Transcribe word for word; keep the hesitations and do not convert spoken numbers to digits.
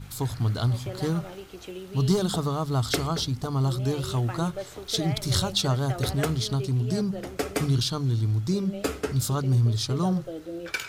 להפוך מדען חוקר, מודיע לחבריו להכשרה שאיתם הלך דרך ארוכה, שעם פתיחת שערי הטכניון לשנת לימודים, הוא נרשם ללימודים, נפרד מהם לשלום,